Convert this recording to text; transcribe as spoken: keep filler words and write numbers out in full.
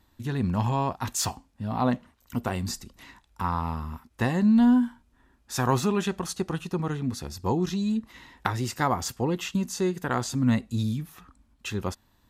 Viděli mnoho a co, jo, ale o tajemství. A ten se rozhodl, že prostě proti tomu režimu se vzbouří a získává společnici, která se jmenuje Eve, čili vlastně